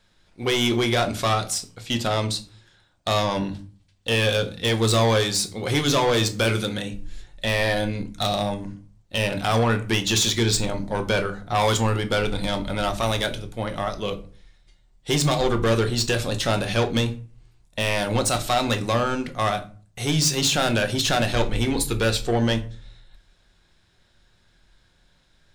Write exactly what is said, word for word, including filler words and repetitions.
we we got in fights a few times. Um, it it was always he was always better than me, and um, and I wanted to be just as good as him or better. I always wanted to be better than him, and then I finally got to the point. All right, look, he's my older brother. He's definitely trying to help me, and once I finally learned, all right, he's he's trying to he's trying to help me. He wants the best for me.